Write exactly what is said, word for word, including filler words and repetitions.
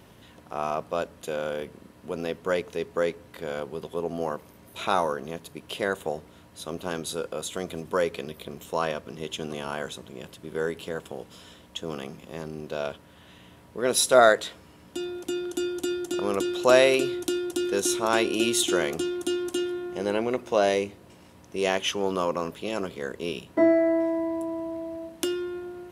uh, but uh, when they break, they break uh, with a little more power, and you have to be careful. Sometimes a, a string can break and it can fly up and hit you in the eye or something. You have to be very careful tuning. And uh, we're going to start. I'm going to play this high E string, and then I'm going to play the actual note on the piano here, E.